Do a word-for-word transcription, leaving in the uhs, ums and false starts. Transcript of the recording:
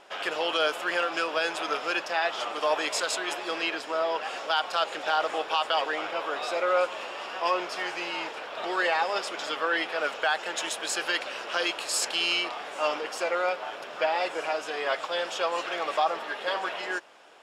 Can hold a three hundred mil lens with a hood attached with all the accessories that you'll need as well. Laptop compatible, pop-out rain cover, et cetera. Onto the Borealis, which is a very kind of backcountry specific hike, ski, um, et cetera bag that has a uh, clamshell opening on the bottom for your camera gear.